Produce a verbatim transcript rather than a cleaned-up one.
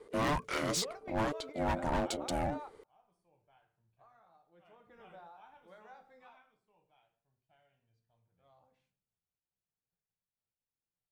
You ask what you're going to do. I have a sore back from carrying. Alright, we're right, talking no, about. We're sore, wrapping up. I have a sore back from carrying this company. Oh,